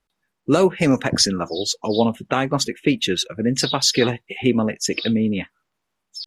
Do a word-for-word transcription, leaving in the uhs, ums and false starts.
Low hemopexin levels are one of the diagnostic features of an intravascular hemolytic anemia.